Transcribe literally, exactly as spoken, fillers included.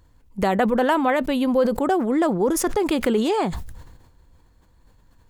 தடபுடலா மழை பெய்யும் போது கூட உள்ள ஒரு சத்தம் கேட்கலையே.